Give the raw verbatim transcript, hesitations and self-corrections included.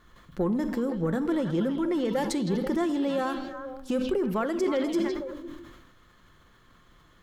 பொண்ணுக்கு உடம்புல எலும்புன்னு ஏதாச்சும் இருக்குதா இல்லையா? எப்படி வளைஞ்சு நெளிஞ்சு?